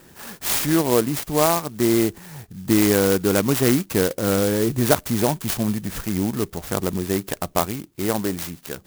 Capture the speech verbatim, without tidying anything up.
sur l'histoire des, des, euh, de la mosaïque euh, et des artisans qui sont venus du Frioul pour faire de la mosaïque à Paris et en Belgique.